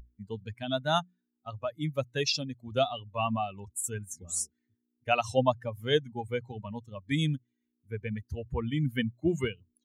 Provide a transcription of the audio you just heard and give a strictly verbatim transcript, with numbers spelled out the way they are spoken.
נדות בקנדה, ארבעים ותשע נקודה ארבע מעלות צלזיוס. גל החום הכבד גובה קורבנות רבים, ובמטרופולין ונקובר,